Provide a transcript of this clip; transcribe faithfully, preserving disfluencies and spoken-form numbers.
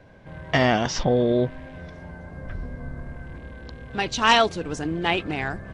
Asshole. My childhood was a nightmare.